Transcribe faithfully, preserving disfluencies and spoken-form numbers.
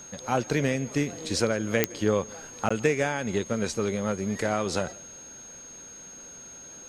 Altrimenti ci sarà il vecchio Aldegani che quando è stato chiamato in causa